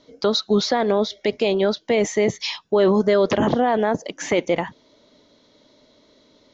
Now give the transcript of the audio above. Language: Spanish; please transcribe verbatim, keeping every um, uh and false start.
insectos, gusanos, pequeños peces, huevos de otras ranas, etcétera.